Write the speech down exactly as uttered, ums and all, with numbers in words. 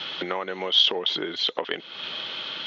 anonymous sources of information.